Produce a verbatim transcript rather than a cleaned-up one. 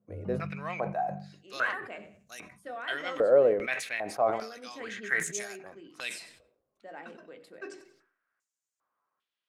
I mean, there's nothing wrong with that. Yeah, but, okay. Like, so I, I remember earlier Mets fans talking about like, oh, we should trade for Chapman. Like that I went to it.